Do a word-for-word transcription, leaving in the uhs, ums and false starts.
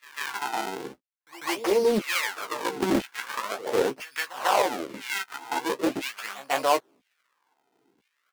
And all